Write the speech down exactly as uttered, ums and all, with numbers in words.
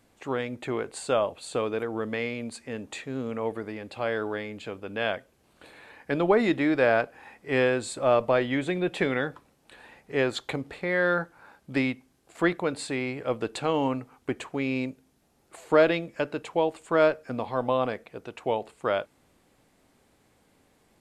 string to itself so that it remains in tune over the entire range of the neck. And the way you do that is uh, by using the tuner, is compare the frequency of the tone between fretting at the twelfth fret and the harmonic at the twelfth fret.